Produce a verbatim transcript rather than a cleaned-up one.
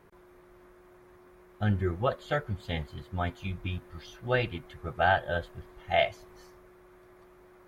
Under what circumstances might you be persuaded to provide us with passes?